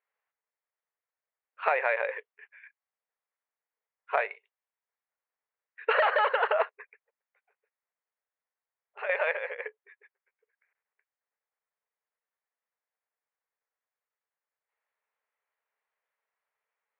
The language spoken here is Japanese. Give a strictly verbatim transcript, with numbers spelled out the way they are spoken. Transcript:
はいはいはい。はい。はいはいはいはい。